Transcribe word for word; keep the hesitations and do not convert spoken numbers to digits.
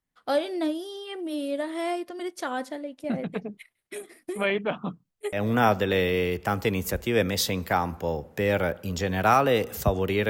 अरे नहीं, ये मेरा है, ये तो मेरे चाचा लेके आए थे। वही तो। È una delle tante iniziative messe in campo per in generale favorire